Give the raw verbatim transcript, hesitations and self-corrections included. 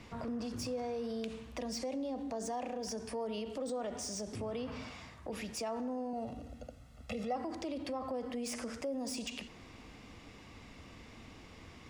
кондиция и трансферния пазар затвори, прозорец затвори официално. Привлякохте ли това, което искахте на всички?